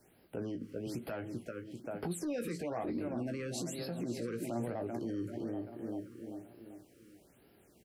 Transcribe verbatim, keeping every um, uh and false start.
Den, den hittar, hittar, hittar positiva effekter av andning. Men när det gäller sysselsättning så är det framförallt i, i, i